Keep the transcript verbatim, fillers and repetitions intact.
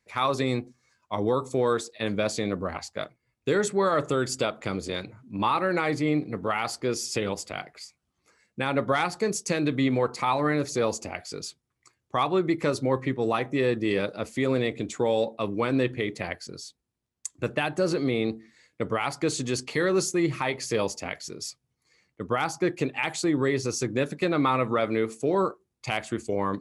housing, our workforce, and investing in Nebraska. There's where our third step comes in, modernizing Nebraska's sales tax. Now, Nebraskans tend to be more tolerant of sales taxes, probably because more people like the idea of feeling in control of when they pay taxes. But that doesn't mean Nebraska should just carelessly hike sales taxes. Nebraska can actually raise a significant amount of revenue for tax reform